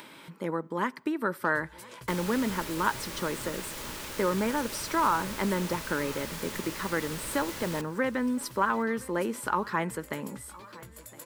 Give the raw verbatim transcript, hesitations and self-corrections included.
They were black beaver fur, and the women had lots of choices. They were made out of straw and then decorated. They could be covered in silk and then ribbons, flowers, lace, all kinds of things.